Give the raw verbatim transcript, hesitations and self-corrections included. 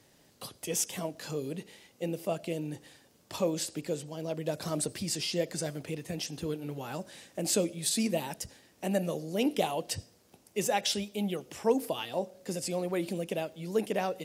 discount code in the fucking post because wine library dot com is a piece of shit because I haven't paid attention to it in a while. And so you see that, and then the link out is actually in your profile because that's the only way you can link it out. You link it out,